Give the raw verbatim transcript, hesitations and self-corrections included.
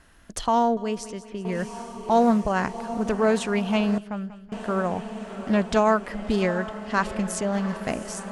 a tall, wasted figure, all in black, with a rosary hanging from the girdle, and a dark beard half concealing the face.